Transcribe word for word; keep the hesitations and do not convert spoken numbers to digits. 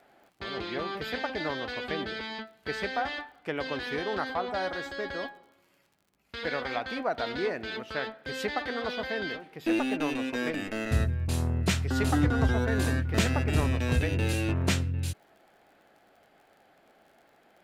Bueno, yo que sepa que no nos ofende, que sepa que lo considero una falta de respeto, pero relativa también, o sea, que sepa que no nos ofende, que sepa que no nos ofende, que sepa que no nos ofende, que sepa que no nos ofende.